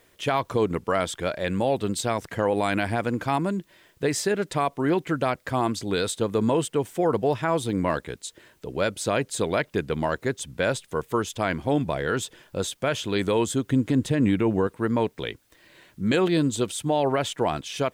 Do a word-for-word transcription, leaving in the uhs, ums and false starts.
Chalco, Nebraska, and Malden, South Carolina have in common? They sit atop Realtor dot com's list of the most affordable housing markets. The website selected the markets best for first-time homebuyers, especially those who can continue to work remotely. Millions of small restaurants shut